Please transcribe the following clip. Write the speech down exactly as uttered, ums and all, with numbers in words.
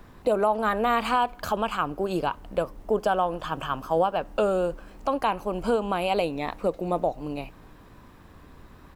เดี๋ยวลองงานหน้าถ้าเขามาถามกูอีกอ่ะเดี๋ยวกูจะลองถามถามเขาว่าแบบเออต้องการคนเพิ่มไหมอะไรอย่างเงี้ยเผื่อกูมาบอกมึงไง